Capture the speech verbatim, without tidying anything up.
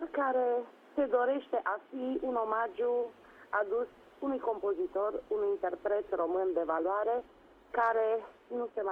care se dorește a fi un omagiu adus unui compozitor, un interpret român de valoare, care nu se mai